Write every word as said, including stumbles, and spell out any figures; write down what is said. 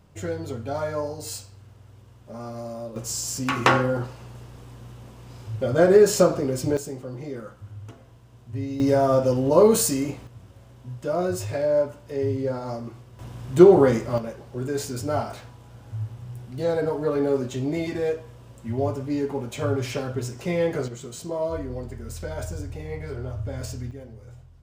trims or dials. Uh, let's see here. Now that is something that's missing from here. The uh, the Losi does have a um, dual rate on it, where this does not. Again, I don't really know that you need it. You want the vehicle to turn as sharp as it can because they're so small. You want it to go as fast as it can because they're not fast to begin with.